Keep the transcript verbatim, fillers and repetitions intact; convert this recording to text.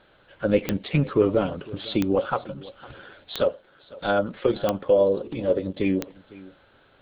and they can tinker around and see what happens. So, um, for example, you know, they can do